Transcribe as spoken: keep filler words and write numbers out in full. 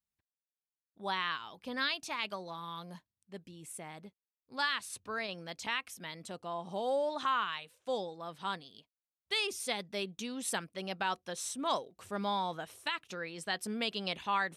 "Wow, can I tag along?" the bee said. "Last spring, the taxmen took a whole hive full of honey. They said they'd do something about the smoke from all the factories that's making it hard